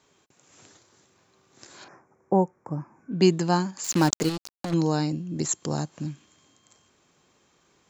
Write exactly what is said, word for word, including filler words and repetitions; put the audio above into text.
окко би два смотреть онлайн бесплатно